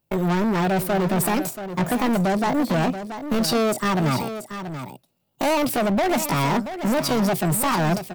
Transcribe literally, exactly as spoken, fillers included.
one lighter forty percent. I'll click on the build button here and choose automatic. And for the burger style, we'll change it from salad